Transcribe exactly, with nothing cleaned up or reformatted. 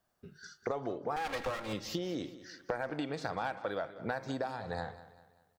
ระบุว่าในกรณีที่ประธานาธิบดีไม่สามารถปฏิบัติหน้าที่ได้นะฮะ